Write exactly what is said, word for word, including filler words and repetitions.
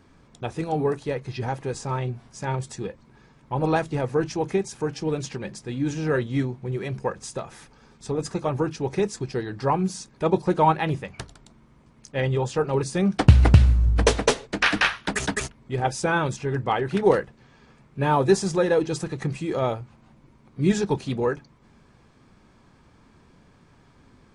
Nothing will work yet because you have to assign sounds to it. On the left, you have virtual kits, virtual instruments. The users are you when you import stuff. So let's click on virtual kits, which are your drums. Double click on anything. And you'll start noticing you have sounds triggered by your keyboard. Now, this is laid out just like a compu uh, musical keyboard.